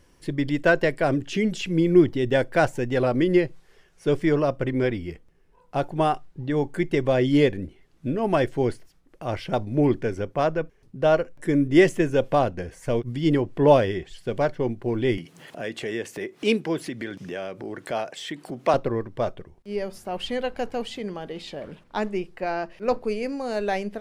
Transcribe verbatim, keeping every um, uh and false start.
Posibilitatea că am cinci minute de acasă de la mine să fiu la primărie. Acum, de o câteva ierni, nu a mai fost așa multă zăpadă, dar când este zăpadă sau vine o ploaie și să faci un polei, aici este imposibil de a urca și cu patru ori patru. Eu stau și în Răcătău și în Mărișel, adică locuim la intrarea